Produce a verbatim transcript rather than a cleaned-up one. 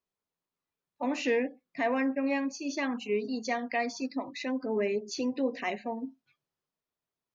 同时，台湾中央气象局亦将该系统升格为轻度台风。